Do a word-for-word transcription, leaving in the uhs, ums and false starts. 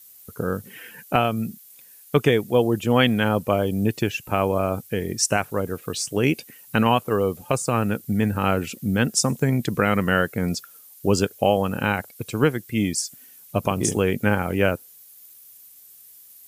worker. Um, okay, well, we're joined now by Nitish Pahwa, a staff writer for Slate and author of Hasan Minhaj Meant Something to Brown Americans. Was It All an Act? A terrific piece up on Slate now. Yeah.